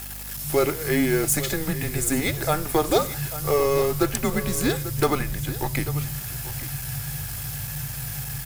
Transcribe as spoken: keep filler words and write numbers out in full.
For a sixteen bit it is eight, and for the uh, thirty-two bit is a double integer. Okay.